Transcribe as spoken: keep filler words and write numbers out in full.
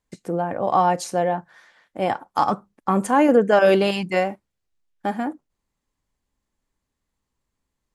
çıktılar o ağaçlara. E, A- Antalya'da da öyleydi. Hı hı.